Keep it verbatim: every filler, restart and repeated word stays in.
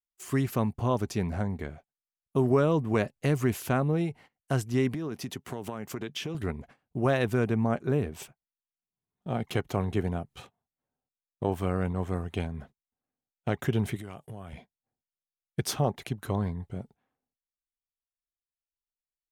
free from poverty and hunger, a world where every family has the ability to provide for their children wherever they might live. I kept on giving up, over and over again. I couldn't figure out why. It's hard to keep going, but